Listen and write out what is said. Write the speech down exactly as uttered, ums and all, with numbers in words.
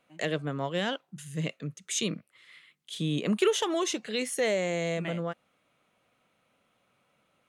ערב ממוריאל, והם טיפשים. כי הם כאילו שמעו שקריס מנואל...